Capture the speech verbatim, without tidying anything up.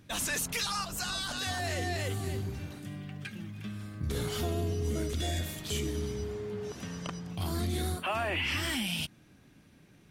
Das ist großartig! Hi. Hi.